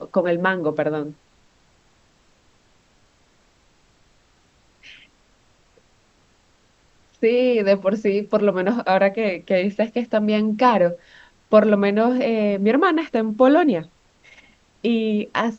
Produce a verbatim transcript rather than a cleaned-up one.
con el mango, perdón. Sí, de por sí, por lo menos ahora que, que dices que es también caro, por lo menos eh, mi hermana está en Polonia y